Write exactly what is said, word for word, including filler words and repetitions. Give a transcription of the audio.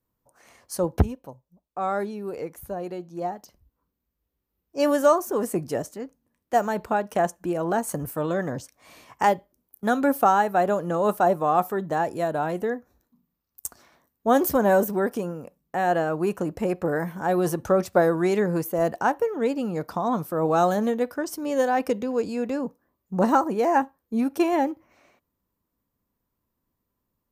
So people, are you excited yet? It was also suggested that my podcast be a lesson for learners. At number five, I don't know if I've offered that yet either. Once when I was working at a weekly paper, I was approached by a reader who said, I've been reading your column for a while and it occurs to me that I could do what you do. Well, yeah, you can.